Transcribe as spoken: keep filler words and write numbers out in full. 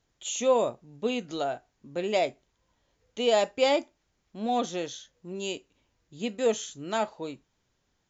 че быдло блядь ты опять можешь мне ебешь нахуй